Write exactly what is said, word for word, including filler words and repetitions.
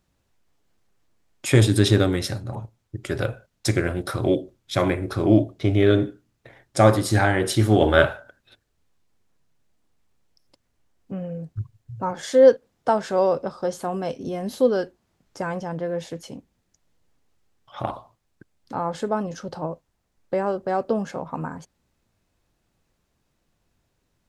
确实这些都没想到，就觉得这个人很可恶，小美很可恶，天天都召集其他人欺负我们。嗯，老师到时候要和小美严肃的讲一讲这个事情，好，老师帮你出头，不要不要动手好吗？